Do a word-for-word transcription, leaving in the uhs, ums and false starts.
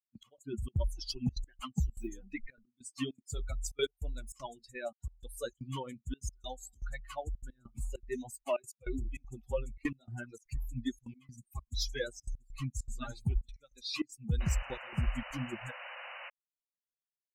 Trottel, sowas ist schon nicht mehr anzusehen. Dicker, du bist jung, circa zwölf von deinem Sound her. Doch seit du neun bist, rauchst du kein Kraut mehr. Bist seitdem aus Weiß bei Urinkontrolle im Kinderheim. Das Kiffen dir von miesen fucking schwer, es ist ein Kind zu sein. Ich würde dich glatt erschießen, wenn ich spotter, so wie du mit